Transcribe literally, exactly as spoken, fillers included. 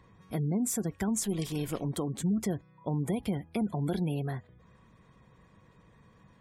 en mensen de kans willen geven om te ontmoeten, ontdekken en ondernemen.